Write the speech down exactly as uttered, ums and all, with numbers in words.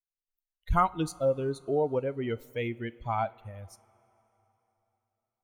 countless others, or whatever your favorite podcast